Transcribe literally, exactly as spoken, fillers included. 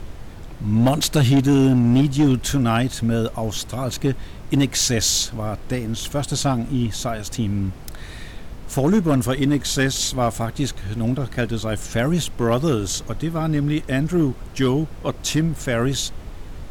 Monsterhittet Need You Tonight med australske In Excess var dagens første sang i sejrsteamen. Forløberen for In Excess var faktisk nogen, der kaldte sig Farris Brothers, og det var nemlig Andrew, Joe og Tim Farris.